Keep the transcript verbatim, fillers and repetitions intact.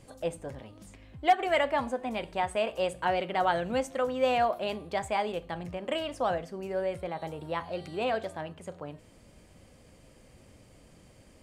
estos reels. Lo primero que vamos a tener que hacer es haber grabado nuestro video, en, ya sea directamente en Reels o haber subido desde la galería el video. Ya saben que se pueden